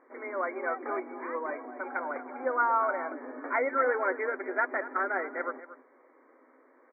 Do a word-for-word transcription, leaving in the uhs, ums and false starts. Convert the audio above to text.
to me, like, you know, could we do, like, some kind of, like, feel out, and I didn't really want to do that because at that time I had never